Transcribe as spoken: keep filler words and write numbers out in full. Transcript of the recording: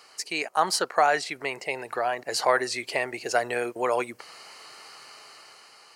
Ski, I'm surprised you've maintained the grind as hard as you can because I know what all you